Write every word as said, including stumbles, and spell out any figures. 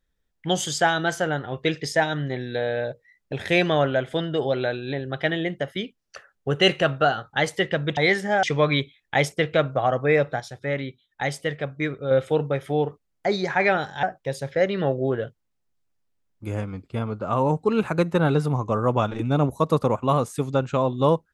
نص ساعة مثلا أو تلت ساعة من ال- الخيمة ولا الفندق ولا المكان اللي أنت فيه، وتركب بقى. عايز تركب بيت عايزها شباجي، عايز تركب عربية بتاع سفاري، عايز تركب بي فور باي فور، أي حاجة كسفاري موجودة. جامد جامد اهو، كل الحاجات دي انا لازم هجربها، لان انا مخطط اروح لها الصيف ده ان شاء الله.